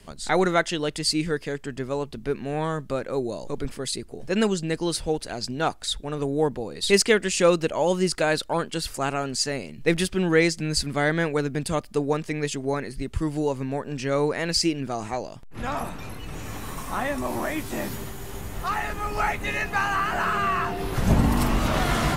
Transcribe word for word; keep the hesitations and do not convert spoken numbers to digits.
I would have actually liked to see her character developed a bit more, but oh well, hoping for a sequel. Then there was Nicholas Hoult as Nux, one of the war boys. His character showed that all of these guys aren't just flat out insane. They've just been raised in this environment where they've been taught that the one thing they should want is the approval of Immortan Joe and a seat in Valhalla. No! I am awaited! I am awaited in Valhalla!